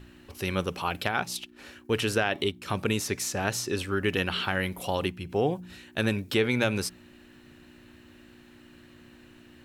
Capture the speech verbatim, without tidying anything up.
theme of the podcast, which is that a company's success is rooted in hiring quality people and then giving them this